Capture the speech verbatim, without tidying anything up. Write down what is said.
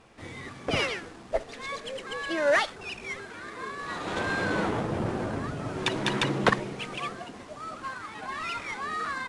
You're right.